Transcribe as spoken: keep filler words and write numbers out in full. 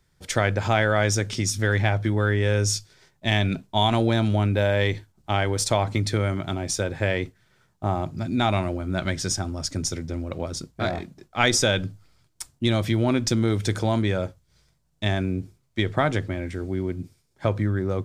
I've tried to hire Isaac. He's very happy where he is. And on a whim one day, I was talking to him and I said, hey, uh, not on a whim. That makes it sound less considered than what it was. Yeah. I, I said, you know, if you wanted to move to Columbia and be a project manager, we would help you relocate.